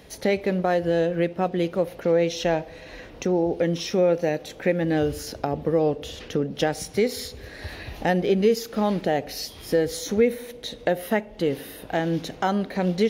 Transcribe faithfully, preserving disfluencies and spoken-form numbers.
taken by the Republic of Croatia to ensure that criminals are brought to justice. And in this context, the swift, effective and unconditional